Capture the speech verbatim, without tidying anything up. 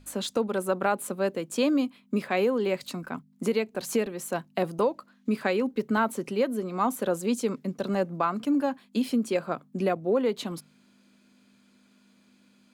Чтобы разобраться в этой теме, Михаил Лехченко, директор сервиса F-Doc. Михаил пятнадцать лет занимался развитием интернет-банкинга и финтеха для более чем